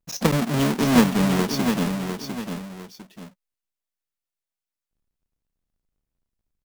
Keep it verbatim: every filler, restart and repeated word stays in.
New England University.